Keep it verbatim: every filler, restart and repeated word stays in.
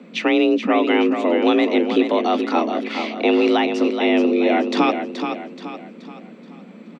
training program for women and people of color. And we like to, and we are taught,